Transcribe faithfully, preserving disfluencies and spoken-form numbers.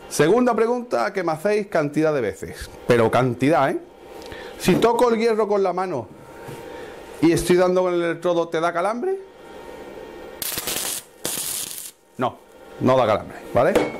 Segunda pregunta que me hacéis cantidad de veces, pero cantidad, ¿eh? Si toco el hierro con la mano y estoy dando con el electrodo, ¿te da calambre? No, no da calambre, ¿vale?